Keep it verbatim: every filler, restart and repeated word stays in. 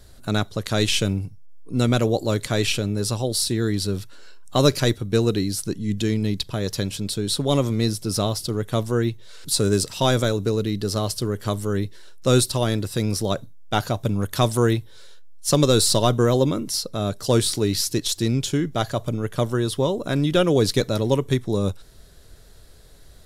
an application, no matter what location, there's a whole series of other capabilities that you do need to pay attention to. So one of them is disaster recovery. So there's high availability, disaster recovery. Those tie into things like backup and recovery. Some of those cyber elements are closely stitched into backup and recovery as well. And you don't always get that. A lot of people are